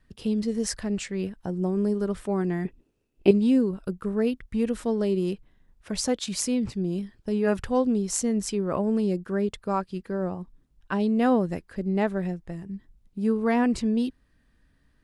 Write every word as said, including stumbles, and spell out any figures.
I came to this country, a lonely little foreigner, and you, a great, beautiful lady, for such you seem to me, though you have told me since you were only a great gawky girl. I know that could never have been. You ran to meet